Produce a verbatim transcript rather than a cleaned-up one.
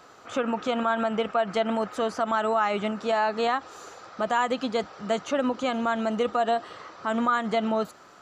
दक्षिण मुखी हनुमान मंदिर पर जन्म उत्सव समारोह आयोजन किया गया। बता दें कि दक्षिण मुखी हनुमान मंदिर पर हनुमान जन्मोत्सव